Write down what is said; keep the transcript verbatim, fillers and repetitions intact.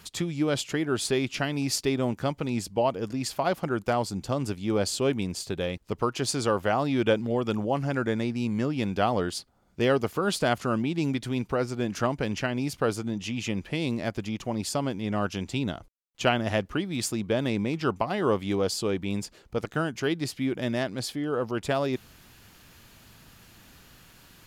Two U S traders say Chinese state-owned companies bought at least five hundred thousand tons of U S soybeans today. The purchases are valued at more than one hundred eighty million dollars. They are the first after a meeting between President Trump and Chinese President Xi Jinping at the G twenty summit in Argentina. China had previously been a major buyer of U S soybeans, but the current trade dispute and atmosphere of retaliation